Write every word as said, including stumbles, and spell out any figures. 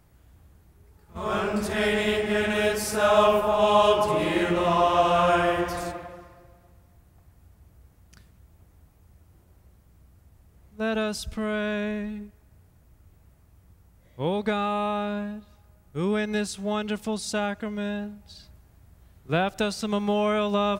Containing in itself all delight. Let us pray. O God, who in this wonderful sacrament left us a memorial of